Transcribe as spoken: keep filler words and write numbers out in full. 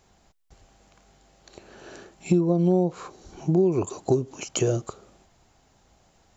иванов боже какой пустяк